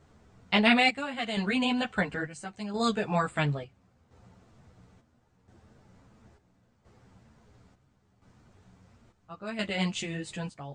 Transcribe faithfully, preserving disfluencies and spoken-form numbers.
And I may go ahead and rename the printer to something a little bit more friendly. I'll go ahead and choose to install